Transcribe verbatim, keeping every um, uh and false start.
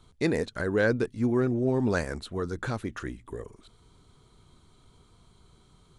In it, I read that you were in warm lands where the coffee tree grows.